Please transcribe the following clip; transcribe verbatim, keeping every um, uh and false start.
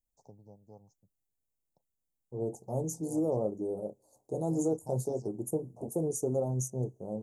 İşte biliyorum, görmüştüm. Evet, aynısı bizde de vardı ya. Genelde Evet, zaten şey herkes yapıyor. Bütün bütün liseler aynısını yapıyor.